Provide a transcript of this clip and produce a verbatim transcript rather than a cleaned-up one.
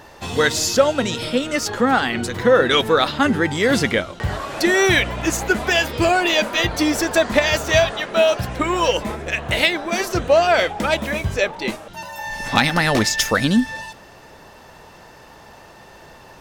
where so many heinous crimes occurred over a hundred years ago. Dude, this is the best party I've been to since I passed out in your mom's pool. Uh, hey, where's the bar? My drink's empty. Why am I always training?